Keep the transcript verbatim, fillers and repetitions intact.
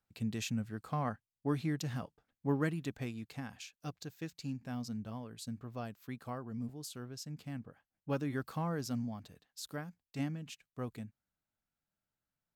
condition of your car, we're here to help. We're ready to pay you cash, up to fifteen thousand dollars, and provide free car removal service in Canberra. Whether your car is unwanted, scrapped, damaged, broken,